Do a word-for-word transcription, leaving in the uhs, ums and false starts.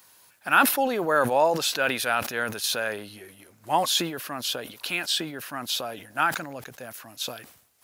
And I'm fully aware of all the studies out there that say you, you won't see your front sight, you can't see your front sight, you're not going to look at that front sight.